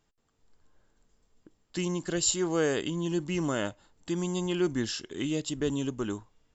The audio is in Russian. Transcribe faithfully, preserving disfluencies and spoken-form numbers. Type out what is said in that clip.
ты некрасивая и нелюбимая ты меня не любишь я тебя не люблю